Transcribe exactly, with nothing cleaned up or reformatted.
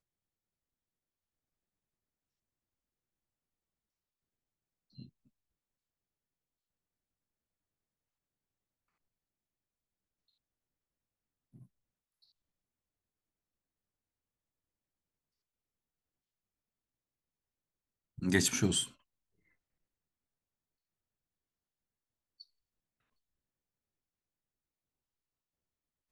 Geçmiş olsun.